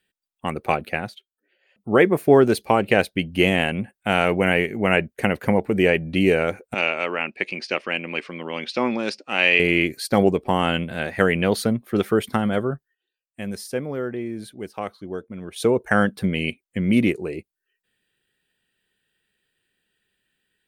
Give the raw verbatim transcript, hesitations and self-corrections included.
on the podcast. Right before this podcast began, uh, when I when I kind of come up with the idea uh, around picking stuff randomly from the Rolling Stone list, I stumbled upon uh, Harry Nilsson for the first time ever. And the similarities with Hawksley Workman were so apparent to me immediately.